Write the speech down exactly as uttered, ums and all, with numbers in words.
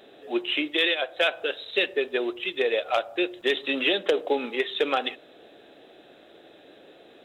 ucidere, această sete de ucidere atât de stringentă cum se manifestă